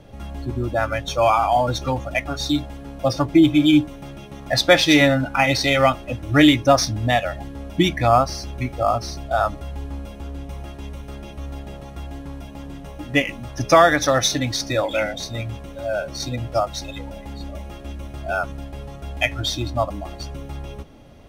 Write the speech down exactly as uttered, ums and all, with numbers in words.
to do damage, so I always go for accuracy. But for PvE, especially in an I S A run, it really doesn't matter, because because um, the, the targets are sitting still. They're sitting uh, sitting ducks anyway, so um, accuracy is not a must.